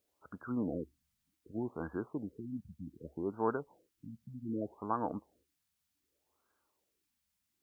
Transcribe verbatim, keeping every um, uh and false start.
between ons, broers en zussen, die geen geregeerd worden, die die het verlangen om